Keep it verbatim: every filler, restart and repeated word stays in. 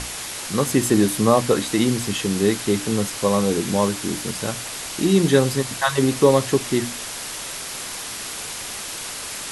Nasıl hissediyorsun? Ne yapıyor? İşte iyi misin şimdi? Keyfin nasıl falan öyle muhabbet ediyorsun mesela. İyiyim canım. Senin seninle birlikte olmak çok keyifli.